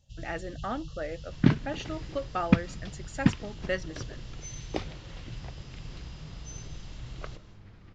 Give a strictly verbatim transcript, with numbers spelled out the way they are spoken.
as an enclave of professional footballers and successful businessmen.